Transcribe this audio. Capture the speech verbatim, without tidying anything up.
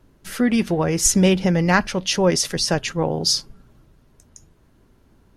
Fruity voice made him a natural choice for such roles.